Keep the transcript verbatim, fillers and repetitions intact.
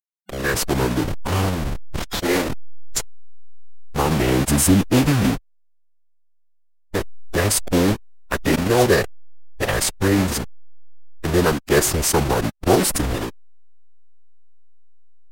That's when I look, oh, shit. My man's is in Italy. That, that's cool. I didn't know that. That's crazy. And then I'm guessing somebody posted it.